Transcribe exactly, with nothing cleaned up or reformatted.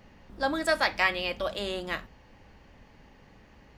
แล้วมึงจะจัดการยังไงตัวเองอะ